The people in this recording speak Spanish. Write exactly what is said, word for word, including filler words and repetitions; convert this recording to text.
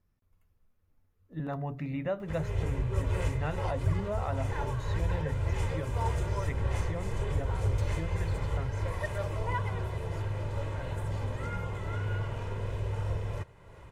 La motilidad gastrointestinal ayuda a las funciones de digestión, secreción y absorción de sustancias.